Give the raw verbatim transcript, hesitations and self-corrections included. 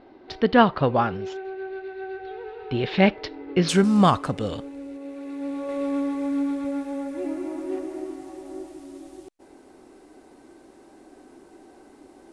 to the darker ones. The effect is remarkable.